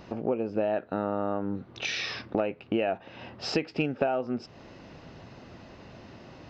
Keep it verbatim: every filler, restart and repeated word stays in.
what is that? Um, like, yeah, sixteen thousand